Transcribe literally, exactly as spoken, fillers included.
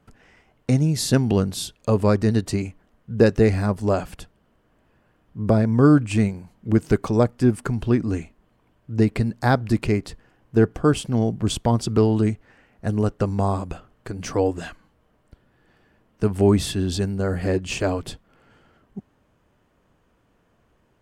any semblance of identity that they have left. By merging with the collective completely, they can abdicate their personal responsibility and let the mob control them. The voices in their head shout,